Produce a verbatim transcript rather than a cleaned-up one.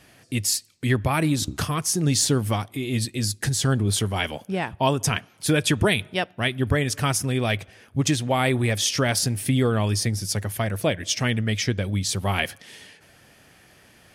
it's your body is constantly survive is is concerned with survival. Yeah. All the time. So that's your brain. Yep. Right? Your brain is constantly like, which is why we have stress and fear and all these things. It's like a fight or flight. It's trying to make sure that we survive.